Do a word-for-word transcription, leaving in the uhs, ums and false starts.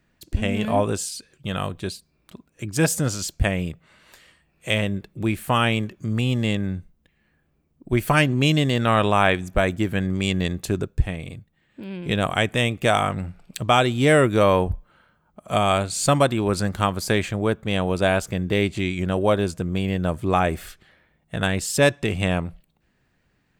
pain, mm-hmm. all this, you know, just existence is pain. And we find meaning, we find meaning in our lives by giving meaning to the pain. Mm. You know, I think um, about a year ago, uh, somebody was in conversation with me and was asking Deji, you know, what is the meaning of life? And I said to him,